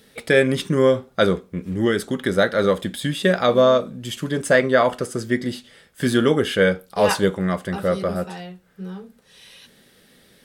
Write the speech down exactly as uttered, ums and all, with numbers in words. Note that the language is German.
nicht nur, also nur ist gut gesagt, also auf die Psyche, aber die Studien zeigen ja auch, dass das wirklich physiologische Auswirkungen ja, auf den auf Körper hat. Fall, ne?